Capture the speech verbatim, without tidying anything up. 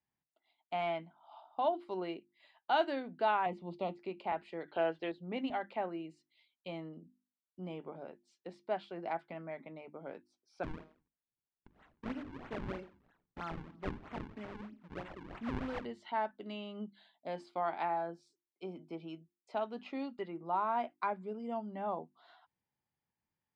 And hopefully other guys will start to get captured, because there's many R. Kellys in neighborhoods, especially the African American neighborhoods. So um, what's happening, what is happening as far as it, did he tell the truth? Did he lie? I really don't know.